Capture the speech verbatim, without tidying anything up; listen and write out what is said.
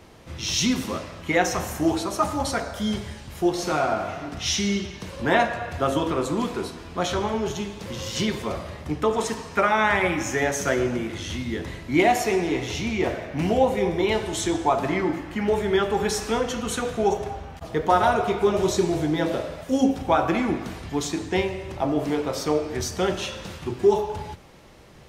Jiva, que é essa força, essa força aqui, força chi, né, das outras lutas, nós chamamos de Jiva. Então você traz essa energia e essa energia movimenta o seu quadril, que movimenta o restante do seu corpo. Repararam que quando você movimenta o quadril, você tem a movimentação restante do corpo?